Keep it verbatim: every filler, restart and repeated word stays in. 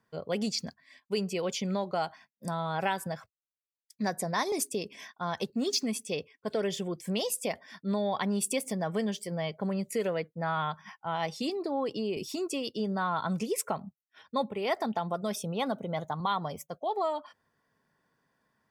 Логично. В Индии очень много разных национальностей, этничностей, которые живут вместе, но они, естественно, вынуждены коммуницировать на хинду и хинди и на английском, но при этом там в одной семье, например, там мама из такого